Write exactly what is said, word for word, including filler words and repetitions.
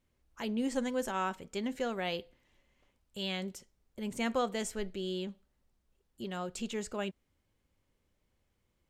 I knew something was off. It didn't feel right. And an example of this would be, you know, teachers going,